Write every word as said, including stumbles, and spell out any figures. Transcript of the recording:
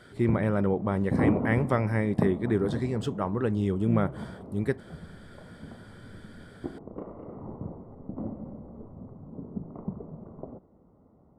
Khi mà em làm được một bài nhạc hay, một án văn hay thì cái điều đó sẽ khiến em xúc động rất là nhiều. Nhưng mà những cái